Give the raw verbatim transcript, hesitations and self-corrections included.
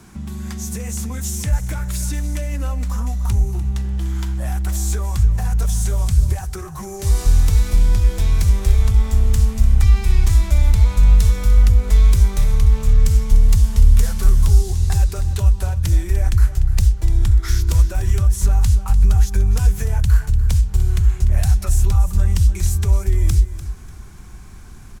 Здесь мы все как в семейном кругу. Это все, это все Петергоф. Петергоф — это тот оберег, что дается однажды навек. Это славной истории